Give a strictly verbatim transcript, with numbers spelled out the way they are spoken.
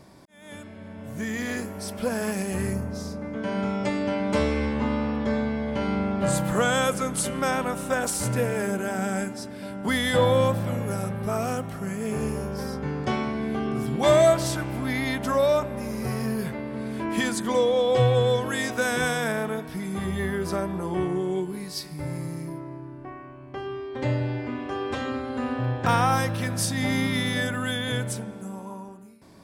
This place, His presence manifested as we offer up our praise. With worship we draw near, His glory then appears. I know He's here. I can see it written